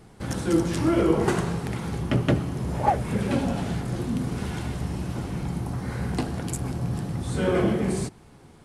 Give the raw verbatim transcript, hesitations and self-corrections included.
So true. So you can see